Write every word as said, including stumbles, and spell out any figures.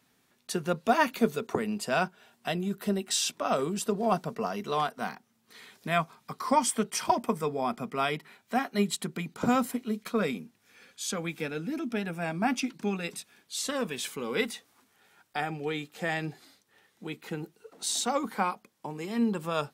to the back of the printer, and you can expose the wiper blade like that. Now, across the top of the wiper blade, that needs to be perfectly clean. So we get a little bit of our Magic Bullet service fluid, and we can we can soak up on the end of a